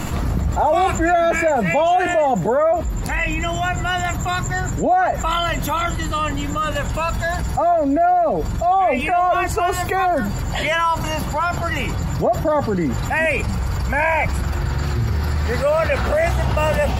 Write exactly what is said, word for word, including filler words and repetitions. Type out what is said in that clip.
I whoop your ass at volleyball, bro. Hey, you know what, motherfucker? What? I'm filing charges on you, motherfucker. Oh, no. Oh, hey, God, I'm so scared. Get off of this property. What property? Hey, Max, you're going to prison, motherfucker.